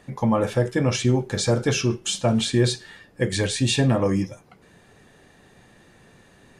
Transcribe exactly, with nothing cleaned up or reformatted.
com a l'efecte nociu que certes substàncies exerceixen a l'oïda.